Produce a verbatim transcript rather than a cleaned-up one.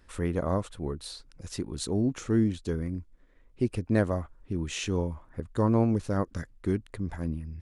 Frida afterwards that it was all True's doing. He could never, he was sure, have gone on without that good companion.